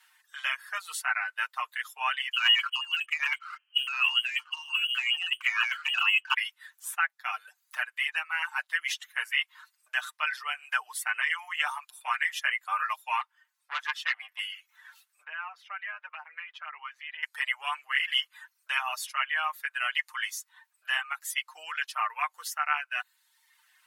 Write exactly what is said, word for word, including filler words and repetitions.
له ښځو سره د تاوتریخوالي سږکال تر دې دمه اته ویشت ښځې د خپل ژوند د اوسنیو یا هم پخوانیو شریکانو لخوا وژل شوي دي. د استرالیا د بهرنیو چارو وزیر پنی وانګ ویلي د استرالیا فدرالي پولیس د مکسیکو له چارواکو سره د